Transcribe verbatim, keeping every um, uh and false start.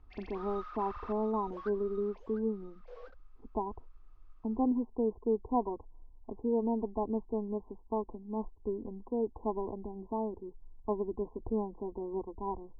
until South Carolina really leaves the Union, he thought, and then his face grew troubled as he remembered that Mister and Missus Fulton must be in great trouble and anxiety over the disappearance of their little daughter.